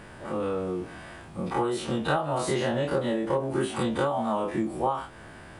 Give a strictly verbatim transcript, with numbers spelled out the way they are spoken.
Euh, pour les sprinters, mais on ne sait jamais, comme il n'y avait pas beaucoup de sprinters, on aurait pu croire